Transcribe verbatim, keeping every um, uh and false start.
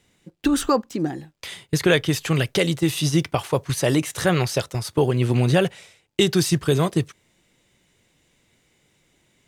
tout soit optimal. Est-ce que la question de la qualité physique, parfois poussée à l'extrême dans certains sports au niveau mondial, est aussi présente et